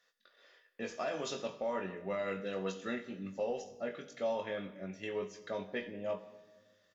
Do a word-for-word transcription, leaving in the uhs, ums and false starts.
If I was at a party where there was drinking involved, I could call him and he would come pick me up.